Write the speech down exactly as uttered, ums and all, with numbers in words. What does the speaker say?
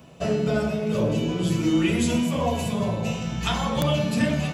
Everybody knows the reason for the fall. I want to